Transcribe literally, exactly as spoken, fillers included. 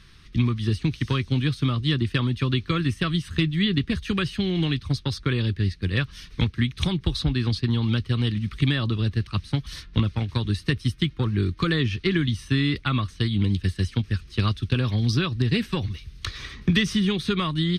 Une mobilisation qui pourrait conduire ce mardi à des fermetures d'écoles, des services réduits et des perturbations dans les transports scolaires et périscolaires. Dans le public, trente pour cent des enseignants de maternelle et du primaire devraient être absents. On n'a pas encore de statistiques pour le collège et le lycée. À Marseille, une manifestation partira tout à l'heure à onze heures des Réformés. Décision ce mardi.